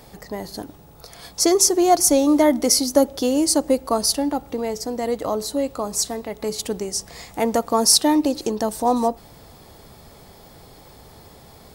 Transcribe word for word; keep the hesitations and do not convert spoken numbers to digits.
optimization. Since we are saying that this is the case of a constant optimization, there is also a constant attached to this, and the constant is in the form of